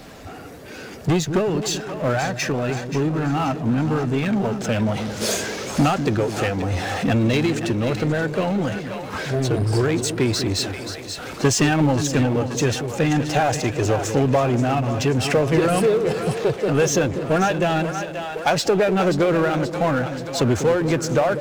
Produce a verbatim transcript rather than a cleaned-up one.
These goats are actually, believe it or not, a member of the antelope family, not the goat family, and native to North America only. It's a great species. This animal is going to look just fantastic as a full-body mount on Jim's trophy room. Listen, we're not done. I've still got another goat around the corner, so before it gets dark,